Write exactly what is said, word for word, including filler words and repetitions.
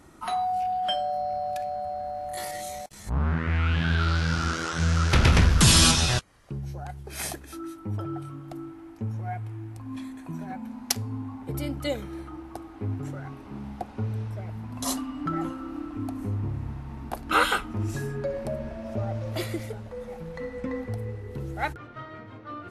Crap. Crap. Crap. Crap. It didn't do. Crap. Crap. Crap. Ah! Crap. Crap.